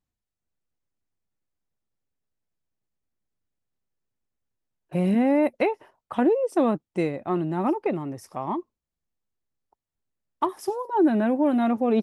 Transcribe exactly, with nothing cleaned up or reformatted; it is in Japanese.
へえ、え、軽井沢って、あの、長野県なんですか？あ、そうなんだ。なるほど、なるほど。行っ